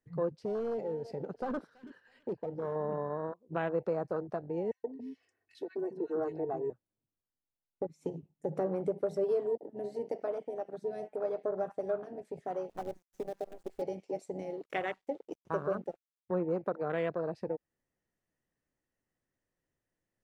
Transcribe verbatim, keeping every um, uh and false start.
Coche, eh, se nota, y cuando va de peatón también, es una ciudad del año. Pues sí, totalmente. Pues oye, Lu, no sé si te parece, la próxima vez que vaya por Barcelona me fijaré a ver si noto las diferencias en el carácter y te Ajá. cuento. Muy bien, porque ahora ya podrá ser